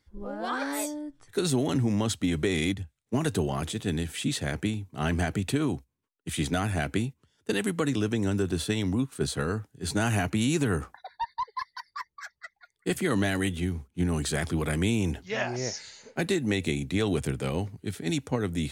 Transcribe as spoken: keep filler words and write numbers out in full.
What? Because the one who must be obeyed wanted to watch it, and if she's happy, I'm happy too. If she's not happy, then everybody living under the same roof as her is not happy either. If you're married, you you know exactly what I mean. Yes. I did make a deal with her, though. If any part of the